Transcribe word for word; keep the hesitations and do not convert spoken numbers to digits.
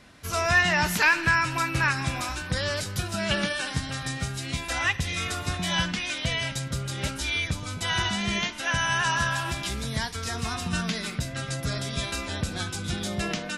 Zoea sana mwana wa kwetu sitaki uniambie eti unaenda. Ukiniacha mama we utaliana na mio.